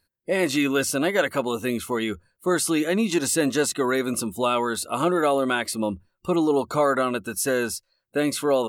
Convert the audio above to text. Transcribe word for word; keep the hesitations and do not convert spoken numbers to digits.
Angie, listen, I got a couple of things for you. Firstly, I need you to send Jessica Raven some flowers, one hundred dollars maximum. Put a little card on it that says, thanks for all